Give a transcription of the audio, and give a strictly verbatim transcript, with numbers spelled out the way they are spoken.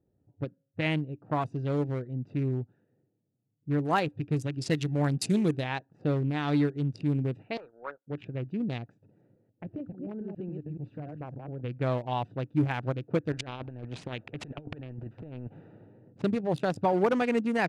but then it crosses over into your life because, like you said, you're more in tune with that. So now you're in tune with, hey, what, what should I do next? I think one of the things that people stress about before they go off, like you have, where they quit their job and they're just like, it's an open-ended thing. Some people stress about, well, what am I going to do next?